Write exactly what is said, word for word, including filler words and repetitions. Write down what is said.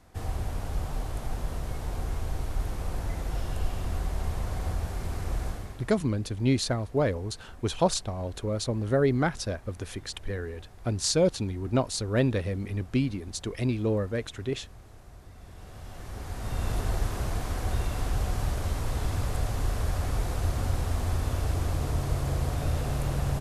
The government of New South Wales was hostile to us on the very matter of the fixed period, and certainly would not surrender him in obedience to any law of extradition.